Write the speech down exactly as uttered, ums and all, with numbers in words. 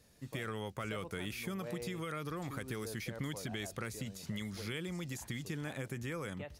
первого полета. Еще на пути в аэродром хотелось ущипнуть себя и спросить, неужели мы действительно это делаем?